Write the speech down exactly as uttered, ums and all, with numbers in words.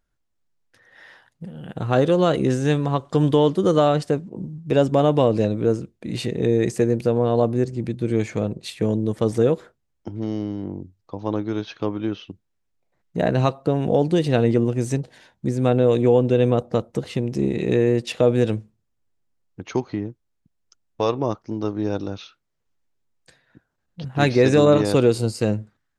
Hayrola, iznim hakkım doldu da daha işte biraz bana bağlı yani biraz bir işe, e, istediğim zaman alabilir gibi duruyor şu an, iş yoğunluğu fazla yok. Hmm, kafana göre çıkabiliyorsun. Yani hakkım olduğu için hani yıllık izin, bizim hani o yoğun dönemi atlattık, şimdi e, çıkabilirim. E, çok iyi. Var mı aklında bir yerler? Ha, Gitmek gezi istediğin bir olarak yer? soruyorsun sen.